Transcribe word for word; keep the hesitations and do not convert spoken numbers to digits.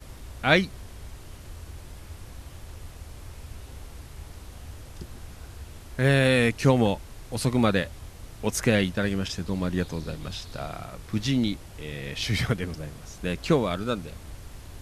はい。えー、今日も遅くまでお付き合いいただきましてどうもありがとうございました。無事に、えー、終了でございます。で、今日はあれなんだよ。